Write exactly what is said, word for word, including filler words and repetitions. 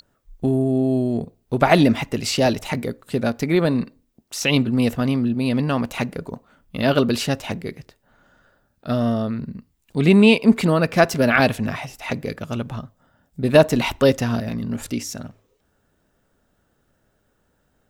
و... وبعلم حتى الأشياء اللي تحقق كذا. تقريبا تسعين بالمية ثمانين بالمية منهم تحققوا، يعني أغلب الأشياء تحققت. أم... ولأني يمكن وأنا كاتب أنا عارف أنها حتتحقق أغلبها، بالذات اللي حطيتها يعني إنه في دي السنة.